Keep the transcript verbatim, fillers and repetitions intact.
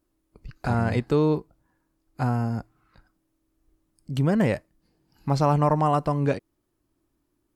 uh, itu uh, gimana ya? Masalah normal atau enggak?